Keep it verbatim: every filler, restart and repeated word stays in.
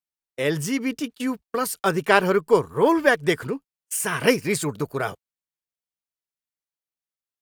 LGBTQ plus अधिकारहरूको rollback देख्नु साह्रै रिस उठ्दो कुरा हो।